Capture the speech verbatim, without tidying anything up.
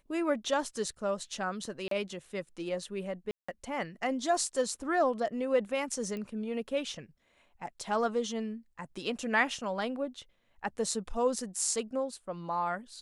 We were just as close chums at the age of fifty as we had been at ten, and just as thrilled at new advances in communication, at television, at the international language, at the supposed signals from Mars.